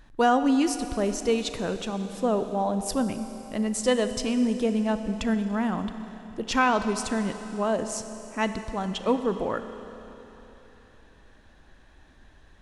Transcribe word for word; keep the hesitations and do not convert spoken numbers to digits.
Well, we used to play stagecoach on the float while in swimming, and instead of tamely getting up and turning round, the child whose turn it was had to plunge overboard.